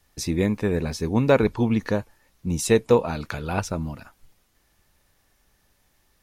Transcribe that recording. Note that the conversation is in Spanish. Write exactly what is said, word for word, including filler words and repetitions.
Presidente de la Segunda República Niceto Alcalá Zamora.